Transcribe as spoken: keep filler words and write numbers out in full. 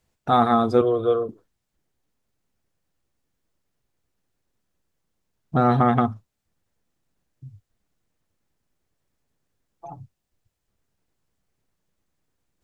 हाँ हाँ, जरूर जरूर। हाँ हाँ हाँ।